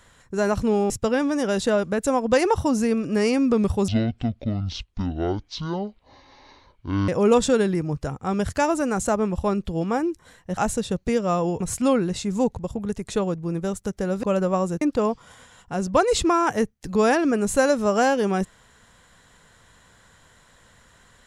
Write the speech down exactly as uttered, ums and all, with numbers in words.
אז אנחנו מספרים ונראה שבעצם ארבעים אחוזים נעים במחוזות הקונספירציה, או לא שוללים אותה. המחקר הזה נעשה במכון טרומן. אסא שפירא הוא מסלול לשיווק בחוג לתקשורת באוניברסיטת תל אביב. כל הדבר הזה אינטו. אז בוא נשמע את גואל מנסה לברר עם ה...